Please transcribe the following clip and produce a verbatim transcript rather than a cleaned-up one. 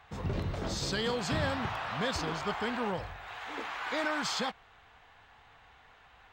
Sails in, misses the finger roll. Intercept.